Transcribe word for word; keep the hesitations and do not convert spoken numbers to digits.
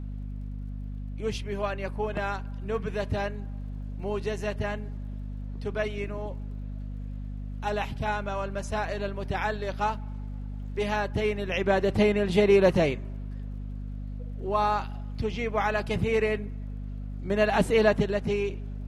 يشبه أن يكون نبذة موجزة تبين الأحكام والمسائل المتعلقة بهاتين العبادتين الجليلتين، وتجيب على كثير من الأسئلة التي